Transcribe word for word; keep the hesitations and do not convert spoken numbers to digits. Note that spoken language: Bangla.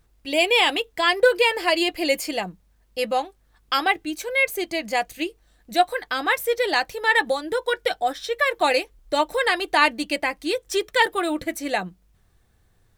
প্লেনে আমি কাণ্ডজ্ঞান হারিয়ে ফেলেছিলাম এবং আমার পিছনের সিটের যাত্রী যখন আমার সিটে লাথি মারা বন্ধ করতে অস্বীকার করে তখন আমি তার দিকে তাকিয়ে চিৎকার করে উঠেছিলাম।